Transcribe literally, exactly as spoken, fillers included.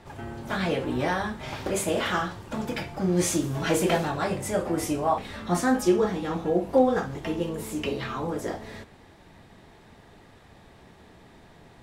diary 啊，你寫下多啲嘅故事，唔係世界漫畫形式嘅故事喎。學生只會係有好高能力嘅應試技巧嘅啫。